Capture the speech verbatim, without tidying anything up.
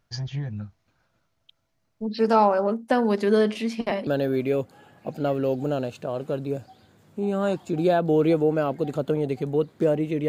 生剧院呢？不知道哎，我但我觉得之前 मैंने वीडियो अपना व्लॉग बनाना स्टार्ट कर दिया। यहाँ एक चिड़िया है बोल रही है, वो मैं आपको दिखाता हूँ। ये देखिए बहुत प्यारी चिड़िया।